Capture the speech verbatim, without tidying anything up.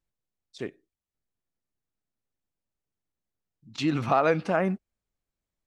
Sí. Jill Valentine.